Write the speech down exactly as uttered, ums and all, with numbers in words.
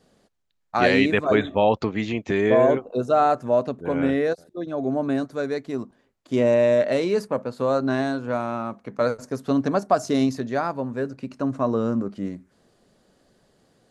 E aí Aí vai, depois volta o vídeo inteiro. volta, exato, volta pro É. começo, em algum momento vai ver aquilo. Que é, é isso, pra pessoa, né, já. Porque parece que as pessoas não têm mais paciência de, ah, vamos ver do que que estão falando aqui.